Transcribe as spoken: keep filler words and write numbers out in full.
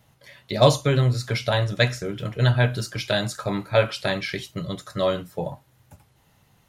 Die Ausbildung des Gesteins wechselt und innerhalb des Gesteins kommen Kalksteinschichten und Knollen vor.